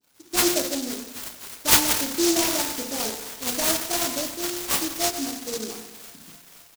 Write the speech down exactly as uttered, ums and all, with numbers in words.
Son pequeños.